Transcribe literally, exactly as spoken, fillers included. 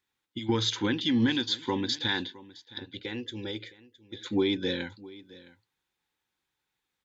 He was twenty minutes from his tent and began to make his way there.